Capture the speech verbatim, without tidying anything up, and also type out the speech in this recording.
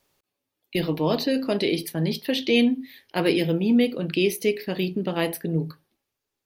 Ihre Worte konnte ich zwar nicht verstehen, aber ihre Mimik und Gestik verrieten bereits genug.